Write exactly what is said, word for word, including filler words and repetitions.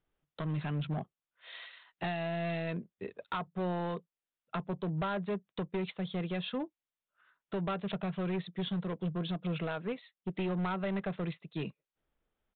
τον μηχανισμό. Ε, από, από το budget το οποίο έχεις στα χέρια σου, το budget θα καθορίσει ποιους ανθρώπους μπορείς να προσλάβεις, γιατί η ομάδα είναι καθοριστική.